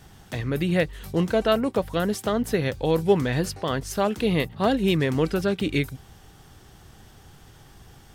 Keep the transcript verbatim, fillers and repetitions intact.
अहमदी है। उनका ताल्लुक अफगानिस्तान से है और वो महज पाँच साल के हैं। हाल ही में मुर्तजा की एक